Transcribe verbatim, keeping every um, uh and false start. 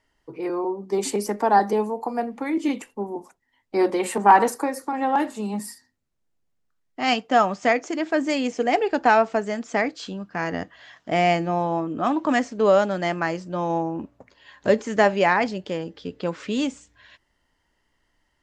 Eu deixei separado e eu vou comendo por dia. Tipo, eu deixo várias coisas congeladinhas. É, então, o certo seria fazer isso. Lembra que eu tava fazendo certinho, cara? É, no, não no começo do ano, né? Mas no antes da viagem que, que, que eu fiz.